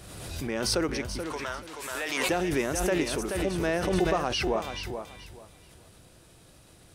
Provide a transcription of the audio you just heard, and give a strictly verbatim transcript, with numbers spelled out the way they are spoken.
Mais un seul objectif commun, la ligne d'arrivée installée sur le front de mer au Barachois.